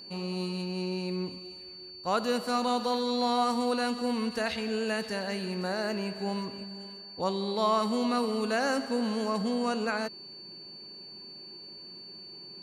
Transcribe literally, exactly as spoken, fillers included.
قد فرض الله لكم تحلة أيمانكم والله مولاكم وهو العليم